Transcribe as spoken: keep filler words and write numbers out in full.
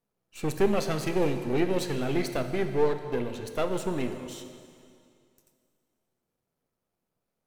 Sus temas han sido incluidos en la lista Billboard de los Estados Unidos.